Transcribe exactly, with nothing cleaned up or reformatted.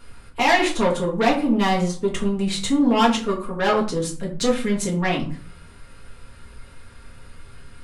Aristotle recognizes between these two logical correlatives a difference in rank.